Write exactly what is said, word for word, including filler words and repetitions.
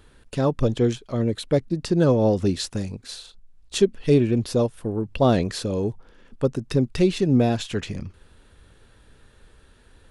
Cowpunchers aren't expected to know all these things. Chip hated himself for replying so, but the temptation mastered him.